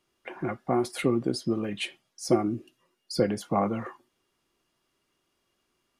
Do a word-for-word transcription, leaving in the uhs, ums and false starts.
have passed through this village, son, said his father.